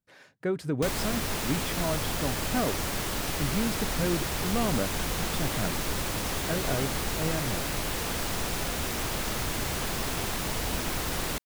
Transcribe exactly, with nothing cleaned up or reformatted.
Go to the website recharge dot health and use the code LAMA at checkout. L O A M A.